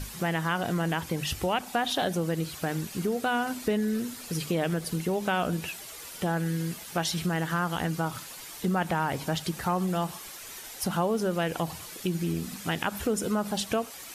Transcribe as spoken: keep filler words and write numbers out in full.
meine Haare immer nach dem Sport wasche, also wenn ich beim Yoga bin, also ich gehe ja immer zum Yoga und dann wasche ich meine Haare einfach immer da. Ich wasche die kaum noch zu Hause, weil auch irgendwie mein Abfluss immer verstopft.